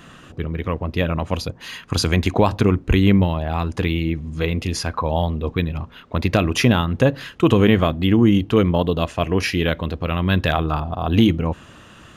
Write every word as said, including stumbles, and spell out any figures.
non mi ricordo quanti erano, forse, forse ventiquattro il primo e altri venti il secondo, quindi no, quantità allucinante. Tutto veniva diluito in modo da farlo uscire contemporaneamente alla, al libro.